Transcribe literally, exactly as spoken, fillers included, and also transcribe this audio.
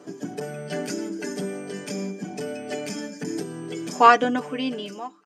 সোৱাদ অনুসৰি নিমখ